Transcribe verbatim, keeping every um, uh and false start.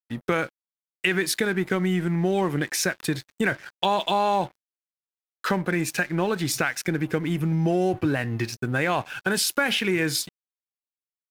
But if it's going to become even more of an accepted, you know, are our company's technology stack's going to become even more blended than they are, and especially as